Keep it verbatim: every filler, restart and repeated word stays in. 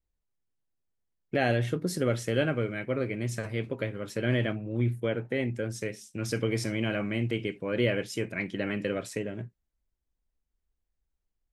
Claro, yo puse el Barcelona porque me acuerdo que en esas épocas el Barcelona era muy fuerte, entonces no sé por qué se me vino a la mente que podría haber sido tranquilamente el Barcelona.